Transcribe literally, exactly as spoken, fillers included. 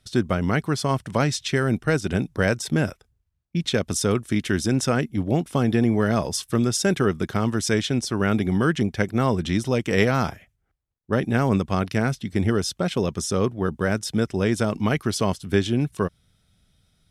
hosted by Microsoft Vice Chair and President Brad Smith. Each episode features insight you won't find anywhere else from the center of the conversation surrounding emerging technologies like A I. Right now in the podcast, you can hear a special episode where Brad Smith lays out Microsoft's vision for